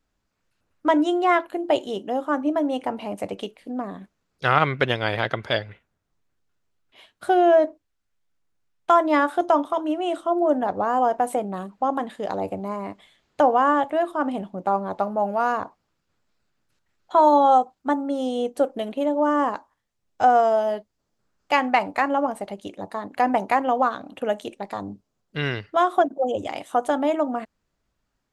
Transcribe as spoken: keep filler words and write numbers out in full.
มันยิ่งยากขึ้นไปอีกด้วยความที่มันมีกำแพงเศรษฐกิจขึ้นมา อ่ามันเป็นยังไงฮะกำแพงคือตอนเนี้ยคือตองข้อมีมีข้อมูลแบบว่าร้อยเปอร์เซ็นต์นะว่ามันคืออะไรกันแน่แต่ว่าด้วยความเห็นของตองอะตองมองว่าพอมันมีจุดหนึ่งที่เรียกว่าเอ่อการแบ่งกั้นระหว่างเศรษฐกิจละกันการแบ่งกั้นระหว่างธุรกิจละกันอืมว่าคนตัวใหญ่ๆเขาจะไม่ลงมา